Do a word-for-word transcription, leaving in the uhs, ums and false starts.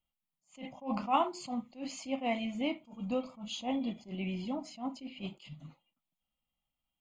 Ces programmes sont aussi réalisés pour d'autres chaînes de télévision scientifique.